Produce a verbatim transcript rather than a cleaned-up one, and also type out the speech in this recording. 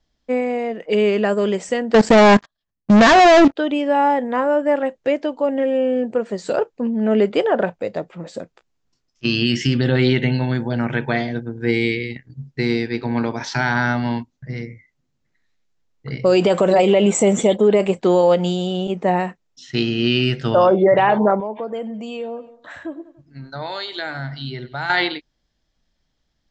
eh, el adolescente, o sea, nada de autoridad, nada de respeto con el profesor, pues, no le tiene respeto al profesor. Sí, sí, pero ahí tengo muy buenos recuerdos de, de, de cómo lo pasamos. eh, eh, Hoy te acordáis la licenciatura que estuvo bonita, sí, todo todo. llorando a moco tendido. No, y, la, y el baile.